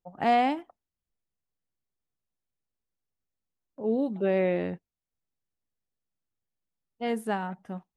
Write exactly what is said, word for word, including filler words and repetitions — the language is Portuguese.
É, Uber, exato.